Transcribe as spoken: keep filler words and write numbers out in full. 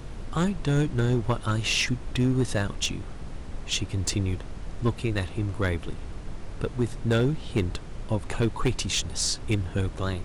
"I don't know what I should do without you," she continued, looking at him gravely, but with no hint of coquettishness in her glance.